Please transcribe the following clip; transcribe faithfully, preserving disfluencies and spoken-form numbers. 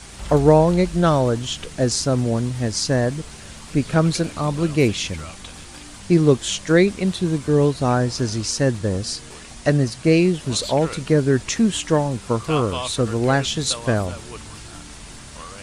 A wrong acknowledged, as someone has said, becomes an obligation. He looked straight into the girl's eyes as he said this, and his gaze was altogether too strong for her, so the lashes fell.